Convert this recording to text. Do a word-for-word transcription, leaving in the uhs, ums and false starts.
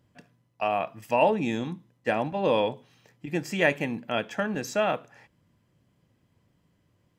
uh, volume down below. You can see I can uh, turn this up.